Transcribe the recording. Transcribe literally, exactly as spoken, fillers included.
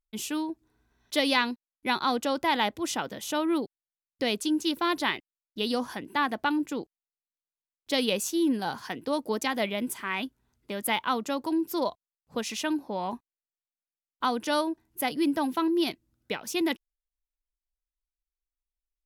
书，这样让澳洲带来不少的收入，对经济发展也有很大的帮助。这也吸引了很多国家的人才留在澳洲工作或是生活。澳洲在运动方面表现的